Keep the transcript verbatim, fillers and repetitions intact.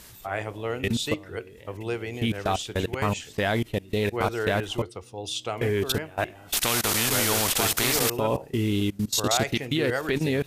I have learned the secret of living in every situation, whether it is with a full stomach or empty, whether plenty or little, for I can do everything